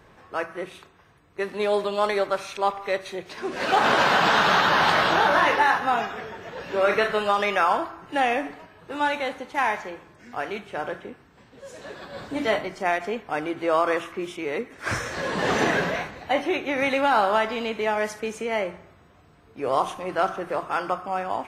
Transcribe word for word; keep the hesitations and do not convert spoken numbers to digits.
like this. Gives me all the money or the slut gets it. Not like that, Mum. Do I get the money now? No. The money goes to charity. I need charity. You don't need charity. I need the R S P C A. I treat you really well. Why do you need the R S P C A? You ask me that with your hand up my arse?